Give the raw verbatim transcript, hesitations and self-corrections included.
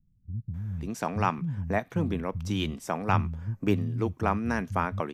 ถึงสองลำและเครื่องบินรบจีนสองลำบินลุกล้ำน่านฟ้าเกาหลี